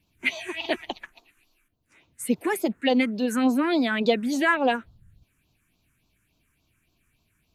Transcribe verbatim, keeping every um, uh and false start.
C'est quoi cette planète de zinzin? Il y a un gars bizarre là.